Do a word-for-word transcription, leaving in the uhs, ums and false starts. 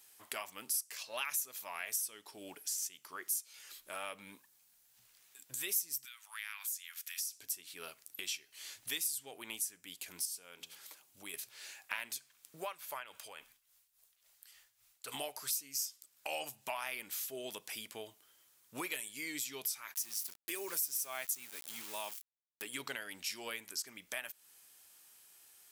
governments classify so-called secrets. Um, this is the reality of this particular issue. This is what we need to be concerned with. And one final point. Democracies of, by, and for the people. We're going to use your taxes to build a society that you love, that you're going to enjoy, that's going to be beneficial.